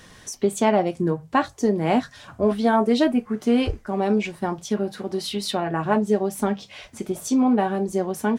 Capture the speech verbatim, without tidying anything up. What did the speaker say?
spécial avec nos partenaires. On vient déjà d'écouter, quand même, je fais un petit retour dessus sur la RAM zéro cinq. C'était Simon de la RAM zéro cinq